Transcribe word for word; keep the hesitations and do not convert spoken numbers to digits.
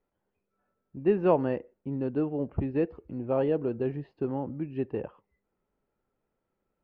Désormais, ils ne devront plus être une variable d'ajustement budgétaire.